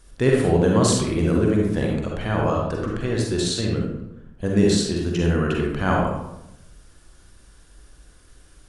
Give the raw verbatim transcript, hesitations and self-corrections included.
Therefore there must be in the living thing a power that prepares this semen, and this is the generative power.